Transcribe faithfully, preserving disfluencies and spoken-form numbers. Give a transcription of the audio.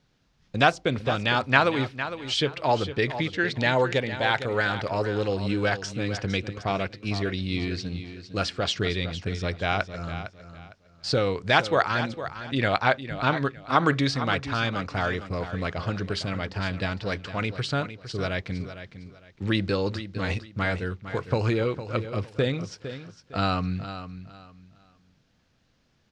And that's been fun. Now, now that we've now that we've shipped all the big features, now we're getting back around to all the little U X things to make the product easier to use and less frustrating and things like that. Um, so that's where I'm, you know, I, I'm, I'm reducing my time on Clarity Flow from like one hundred percent of my time down to like twenty percent, so that I can rebuild my my other portfolio of, of things. Um,